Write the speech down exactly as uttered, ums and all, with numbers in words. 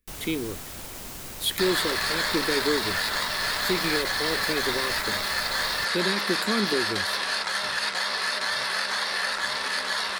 teamwork, skills like active divergence, thinking up all kinds of options, then active convergence.